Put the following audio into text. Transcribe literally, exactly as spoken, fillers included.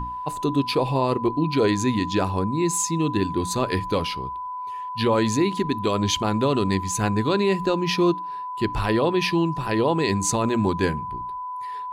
هفتاد و چهار به او جایزه جهانی سینو دل دوسا اهدا شد. جایزه‌ای که به دانشمندان و نویسندگانی اهدا می‌شد که پیامشون پیام انسان مدرن بود.